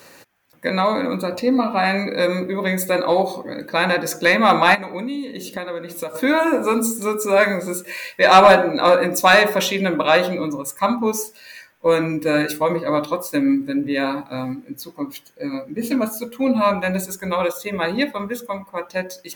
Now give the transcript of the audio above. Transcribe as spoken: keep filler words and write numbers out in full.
Genau in unser Thema rein. Ähm, übrigens dann auch, äh, kleiner Disclaimer, meine Uni, ich kann aber nichts dafür, sonst sozusagen, es ist, wir arbeiten in zwei verschiedenen Bereichen unseres Campus und äh, ich freue mich aber trotzdem, wenn wir ähm, in Zukunft äh, ein bisschen was zu tun haben, denn das ist genau das Thema hier vom Viscom Quartett. Ich